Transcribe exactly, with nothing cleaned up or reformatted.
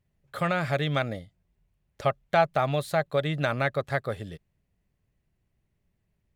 ରକ୍ଷଣାହାରୀମାନେ, ଥଟ୍ଟାତାମଶା କରି ନାନା କଥା କହିଲେ ।